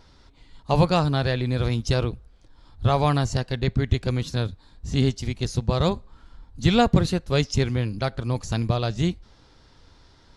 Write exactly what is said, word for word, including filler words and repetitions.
అవగాహన ర్యాలీ నిర్వహించారు. రవాణా శాఖ డిప్యూటీ కమిషనర్ సిహెచ్వికే సుబ్బారావు, జిల్లా పరిషత్ వైస్ చైర్మన్ డాక్టర్ నోక్సాని బాలాజీ,